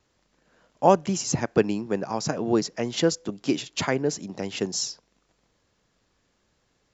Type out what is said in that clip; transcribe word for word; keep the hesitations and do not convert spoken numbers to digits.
All this is happening when the outside world is anxious to gauge China's intentions